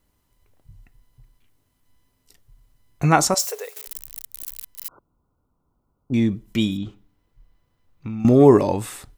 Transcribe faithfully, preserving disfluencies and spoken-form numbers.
And that's us today. You be more of